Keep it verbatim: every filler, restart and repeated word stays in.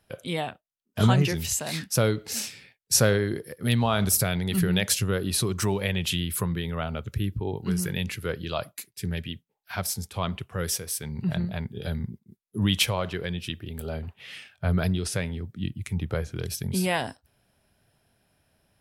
Yeah, one hundred percent. So, so in my understanding, if mm-hmm. you're an extrovert, you sort of draw energy from being around other people. Whereas mm-hmm. an introvert, you like to maybe have some time to process and mm-hmm. and, and um, recharge your energy being alone. Um, and you're saying you you can do both of those things. Yeah.